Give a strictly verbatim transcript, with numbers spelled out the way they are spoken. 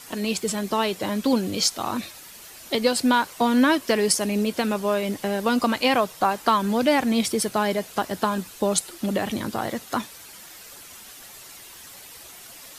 modernistisen taiteen tunnistaa. Et jos mä oon näyttelyssä, niin miten mä voin, voinko mä erottaa, että tää on modernistista taidetta ja tää on postmodernia taidetta?